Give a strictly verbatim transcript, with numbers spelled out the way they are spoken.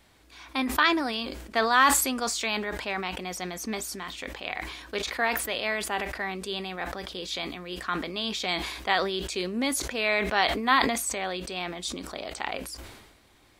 And finally, the last single-strand repair mechanism is mismatch repair, which corrects the errors that occur in D N A replication and recombination that lead to mispaired but not necessarily damaged nucleotides.